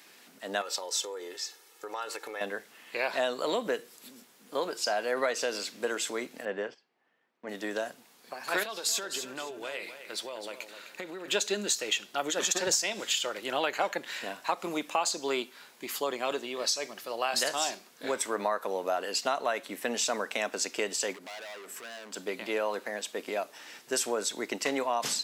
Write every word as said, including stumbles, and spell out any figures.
and now it's all Soyuz. Vermont's the commander. Yeah. And a little bit, a little bit sad. Everybody says it's bittersweet, and it is when you do that. I felt a surge of no way as well. Like, hey, we were just in the station. I was I just had a sandwich, sort of. You know, like how can yeah. how can we possibly be floating out of the U S segment for the last That's time? What's yeah. remarkable about it. It's not like you finish summer camp as a kid, say goodbye to all your friends, a big yeah. deal. Your parents pick you up. This was we continue ops